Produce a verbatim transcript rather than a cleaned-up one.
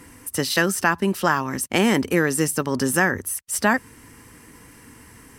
to show-stopping flowers and irresistible desserts. Start